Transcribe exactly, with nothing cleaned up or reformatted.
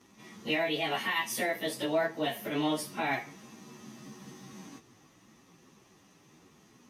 We already have a hot surface to work with for the most part.